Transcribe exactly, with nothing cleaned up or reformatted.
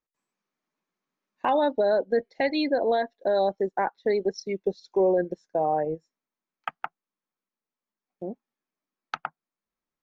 However, the Teddy that left Earth is actually the Super Skrull in disguise. Hmm?